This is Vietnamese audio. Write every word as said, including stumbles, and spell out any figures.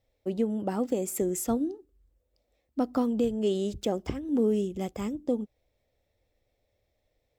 nội dung bảo vệ sự sống. Bà còn đề nghị chọn tháng mười là tháng tuần.